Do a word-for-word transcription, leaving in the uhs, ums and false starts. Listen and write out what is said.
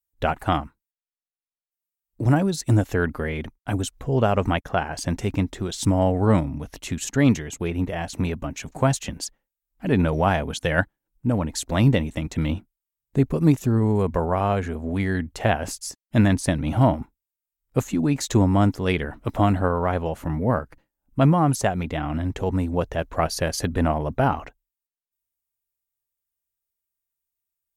dot com. When I was in the third grade, I was pulled out of my class and taken to a small room with two strangers waiting to ask me a bunch of questions. I didn't know why I was there. No one explained anything to me. They put me through a barrage of weird tests and then sent me home. A few weeks to a month later, upon her arrival from work, my mom sat me down and told me what that process had been all about.